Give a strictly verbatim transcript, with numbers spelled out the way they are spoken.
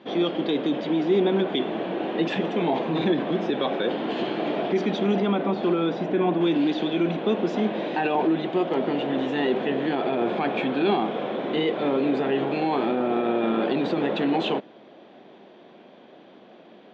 Sûr, tout a été optimisé, même le prix. Exactement. Écoute, c'est parfait. Qu'est-ce que tu veux nous dire maintenant sur le système Android? On est sur du Lollipop aussi? Alors, Lollipop, comme je vous le disais, est prévu euh, fin Q deux et euh, nous arriverons euh, et nous sommes actuellement sur